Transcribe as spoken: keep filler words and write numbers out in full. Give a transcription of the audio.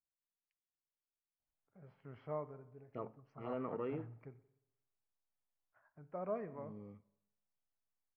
بس مش هقدر اديلك طب انت هل انا بصراحة اكتر قريب؟ من كده. انت قريب اه. مم.